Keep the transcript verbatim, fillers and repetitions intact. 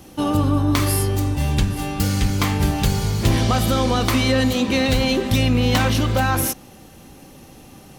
Mas não havia ninguém que me ajudasse.